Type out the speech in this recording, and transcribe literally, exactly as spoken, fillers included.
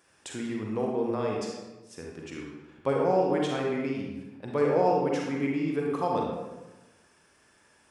"To you, noble knight," said the Jew, "by all which I believe, and by all which we believe in common."